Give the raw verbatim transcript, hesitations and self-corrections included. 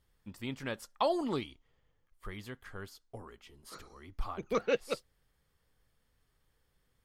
into the internet's only Fraser Curse origin story podcast.